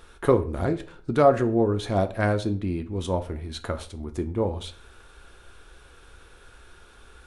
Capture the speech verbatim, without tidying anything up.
Cold night, the Dodger wore his hat, as indeed was often his custom within doors.